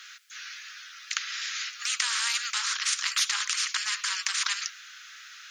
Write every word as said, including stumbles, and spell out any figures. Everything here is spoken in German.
Niederheimbach ist ein staatlich anerkannter Fremd